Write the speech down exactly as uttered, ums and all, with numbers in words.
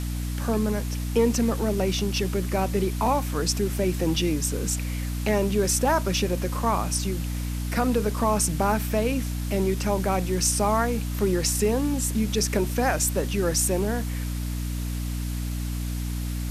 permanent, intimate relationship with God that he offers through faith in Jesus. And you establish it at the cross. You come to the cross by faith and you tell God you're sorry for your sins. You just confess that you're a sinner.